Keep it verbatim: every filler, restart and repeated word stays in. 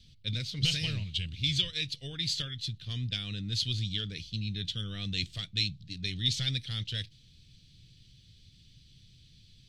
And that's what I'm Best saying. Best player on the championship. He's it's already started to come down, and this was a year that he needed to turn around. They they they re-signed the contract.